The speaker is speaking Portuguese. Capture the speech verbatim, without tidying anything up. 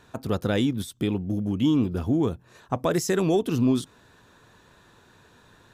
Atraídos pelo burburinho da rua, apareceram outros músicos.